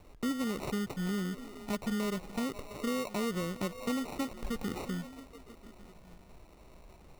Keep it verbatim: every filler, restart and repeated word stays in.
Even it seemed to me I could note a faint, clear odor of innocent potency.